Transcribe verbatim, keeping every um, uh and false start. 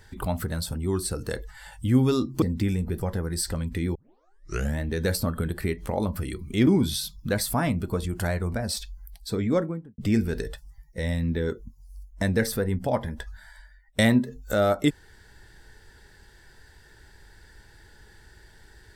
confidence on yourself that you will put in dealing with whatever is coming to you. And that's not going to create problem for you. You lose, that's fine because you tried your best. So you are going to deal with it. And uh, and that's very important. And uh, if